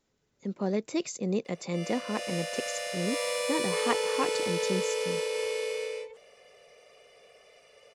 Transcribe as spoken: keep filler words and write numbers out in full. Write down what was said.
In politics, you need a tender heart and a thick skin, not a hard heart and thin skin.